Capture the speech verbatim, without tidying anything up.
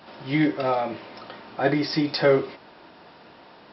U um, I B C tote